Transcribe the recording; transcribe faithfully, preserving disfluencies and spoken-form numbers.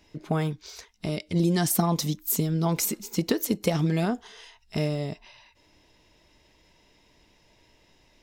point euh, l'innocente victime. Donc, c'est, c'est tous ces termes-là. Euh,